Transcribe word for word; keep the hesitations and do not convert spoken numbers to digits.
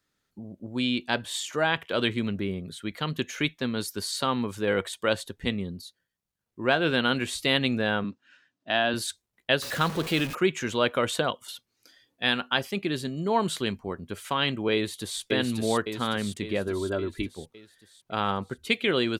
we abstract other human beings. We come to treat them as the sum of their expressed opinions, rather than understanding them as as complicated creatures like ourselves. And I think it is enormously important to find ways to spend more time together with other people, um, particularly with